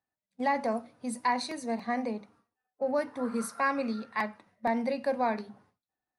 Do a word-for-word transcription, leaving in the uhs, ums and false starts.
Later, his ashes were handed over to his family at Bandrekarwadi.